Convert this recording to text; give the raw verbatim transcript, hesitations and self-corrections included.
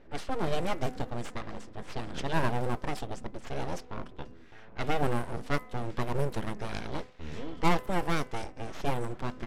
Nessuno gli ha detto come stava la situazione, cioè loro avevano preso questa pizzeria da sport, avevano fatto un pagamento ratale, da alcune rate eh, si erano un po'